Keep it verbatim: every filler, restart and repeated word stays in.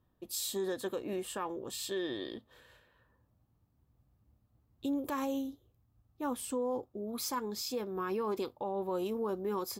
吃的这个预算，我是应该要说无上限吗？又有点 over， 因为我也没有吃